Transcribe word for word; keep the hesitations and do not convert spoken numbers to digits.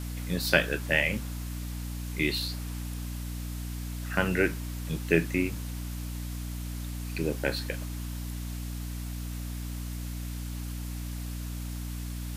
inside the tank is one hundred thirty kilopascal.